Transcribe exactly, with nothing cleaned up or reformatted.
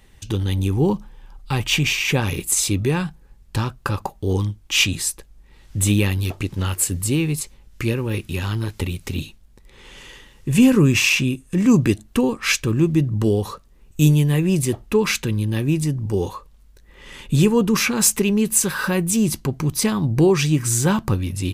на него очищает себя так, как он чист. Деяния пятнадцать девять, первое Иоанна три три. Верующий любит то, что любит Бог, и ненавидит то, что ненавидит Бог. Его душа стремится ходить по путям Божьих заповедей,